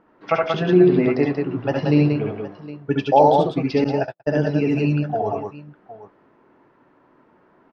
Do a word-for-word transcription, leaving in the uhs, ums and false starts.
structurally related to methylene group, which also features a phenethylamine core.